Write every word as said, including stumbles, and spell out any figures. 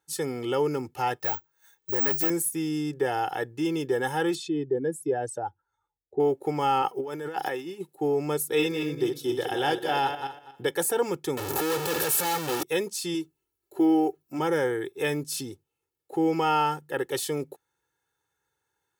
cin launin fata da na jinsi da addini da na harshe da na siyasa ko kuma wani ra'ayi ko matsayin da ke da alaƙa da ƙasar mutum ko wata ƙasa mai ‘yanci ko marar ‘yanci ko ma ƙarƙashin